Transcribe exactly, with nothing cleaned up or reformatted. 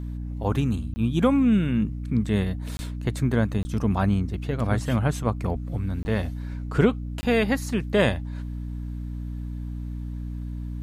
어린이 이런 이제 계층들한테 주로 많이 이제 피해가 발생을 할 수밖에 없, 없는데 그렇게 했을 때